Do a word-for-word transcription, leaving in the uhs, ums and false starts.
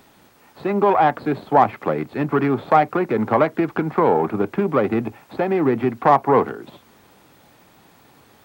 Single-axis swash plates introduce cyclic and collective control to the two-bladed, semi-rigid prop rotors.